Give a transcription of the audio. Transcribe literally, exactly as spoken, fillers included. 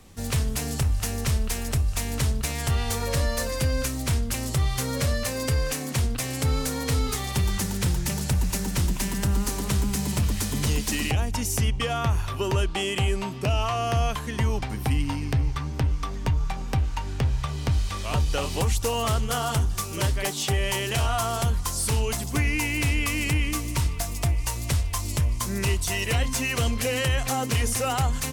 Не теряйте себя в лабиринтах любви, от того, что она на качелях судьбы. Не теряйте во мгле адреса